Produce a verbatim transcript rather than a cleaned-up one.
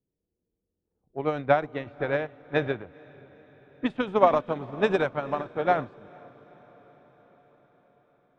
Ulu Önder gençlere ne dedi? Bir sözü var atamızın. Nedir efendim? Bana söyler misiniz?